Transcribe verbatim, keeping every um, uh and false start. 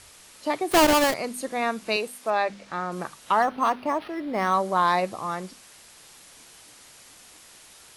Check us out on our Instagram, Facebook. Um, our podcasts are now live on